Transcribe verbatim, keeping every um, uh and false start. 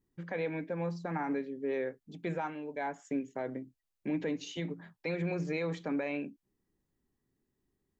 Eu ficaria muito emocionada de ver, de pisar num lugar assim, sabe? Muito antigo. Tem os museus também.